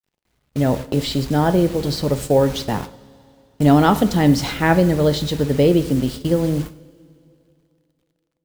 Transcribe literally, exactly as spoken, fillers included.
you know, if she's not able to sort of forge that, you know, and oftentimes having the relationship with the baby can be healing